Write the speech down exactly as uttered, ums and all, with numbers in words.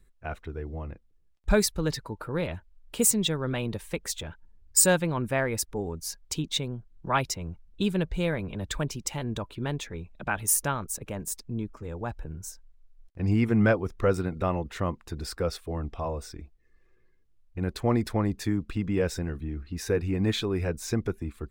after they won it. Post-political career, Kissinger remained a fixture, serving on various boards, teaching, writing, even appearing in a twenty ten documentary about his stance against nuclear weapons. And he even met with President Donald Trump to discuss foreign policy. In a twenty twenty-two P B S interview, he said he initially had sympathy for